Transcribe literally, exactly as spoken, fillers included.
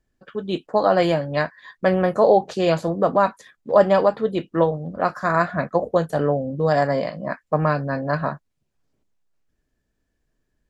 วัตถุดิบพวกอะไรอย่างเงี้ยมันมันก็โอเคอะสมมติแบบว่าวันเนี้ยวัตถุดิบลงราคาอาหารก็ควรจะลงด้วยอะไรอย่างเงี้ยประมาณนั้นนะคะ